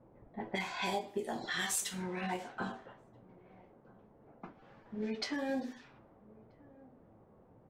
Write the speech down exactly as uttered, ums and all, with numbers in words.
Let the head be the last to arrive up. And return